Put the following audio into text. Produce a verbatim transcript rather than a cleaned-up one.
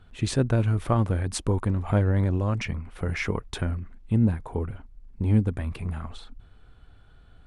She said that her father had spoken of hiring a lodging for a short term in that quarter, near the banking house.